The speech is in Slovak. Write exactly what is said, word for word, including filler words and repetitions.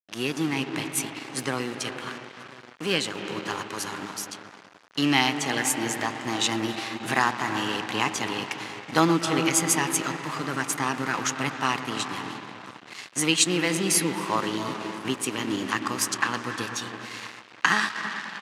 k jedinej peci, zdroju tepla. Vie, že upútala pozornosť. Iné telesne zdatné ženy, vrátane jej priateliek, donútili es es áci odpochodovať z tábora už pred pár týždňami. Zvyšní väzni sú chorí, vycivení na kosť alebo deti. A